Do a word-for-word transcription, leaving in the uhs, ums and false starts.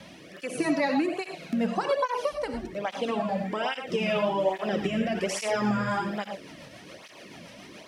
que sean realmente mejores para la gente. Me imagino como un parque o una tienda que sea más...